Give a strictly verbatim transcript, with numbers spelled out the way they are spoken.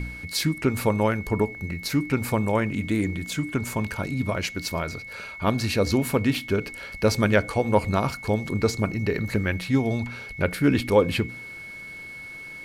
Die Zyklen von neuen Produkten, die Zyklen von neuen Ideen, die Zyklen von K I beispielsweise, haben sich ja so verdichtet, dass man ja kaum noch nachkommt und dass man in der Implementierung natürlich deutliche